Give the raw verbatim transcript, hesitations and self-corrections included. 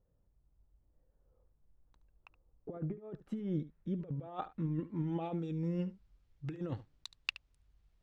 Kwage oti ibaba mamenu blino.